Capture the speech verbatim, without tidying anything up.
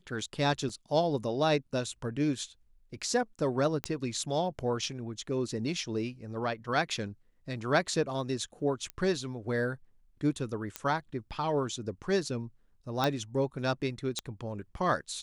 catches all of the light thus produced, except the relatively small portion which goes initially in the right direction, and directs it on this quartz prism where, due to the refractive powers of the prism, the light is broken up into its component parts.